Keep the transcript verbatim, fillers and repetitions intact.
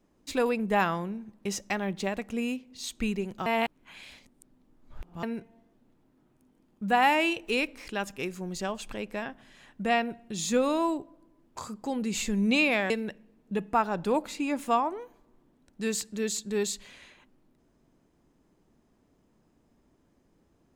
Slowing down is energetically speeding up. En wij, ik, laat ik even voor mezelf spreken, ben zo geconditioneerd in de paradox hiervan. Dus, dus, dus